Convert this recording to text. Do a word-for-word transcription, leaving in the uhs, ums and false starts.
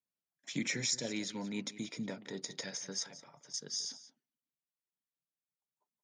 Future studies will need to be conducted to test this hypothesis.